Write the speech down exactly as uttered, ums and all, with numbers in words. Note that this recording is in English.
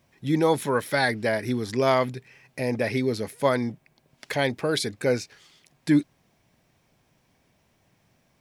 you know for a fact that he was loved and that he was a fun, kind person. Because through